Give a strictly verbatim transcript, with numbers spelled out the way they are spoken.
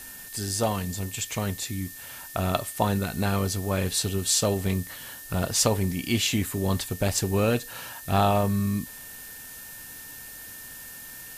designs. I'm just trying to uh, find that now as a way of sort of solving uh, solving the issue, for want of a better word. Um,